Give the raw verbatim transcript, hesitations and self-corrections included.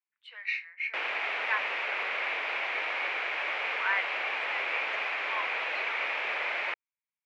确实是很有价值的。我爱你。